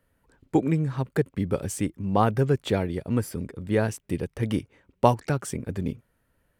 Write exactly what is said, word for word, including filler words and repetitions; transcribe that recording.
ꯄꯨꯛꯅꯤꯡ ꯍꯥꯞꯀꯠꯄꯤꯕ ꯑꯁꯤ ꯃꯥꯙꯕꯥꯆꯥꯔ꯭ꯌ ꯑꯃꯁꯨꯡ ꯕ꯭ꯌꯥꯁꯇꯤꯔꯊꯒꯤ ꯄꯥꯎꯇꯥꯛꯁꯤꯡ ꯑꯗꯨꯅꯤ꯫